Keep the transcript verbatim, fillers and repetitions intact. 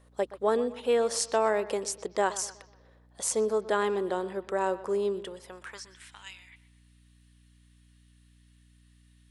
Like one pale star against the dusk, a single diamond on her brow gleamed with imprisoned fire.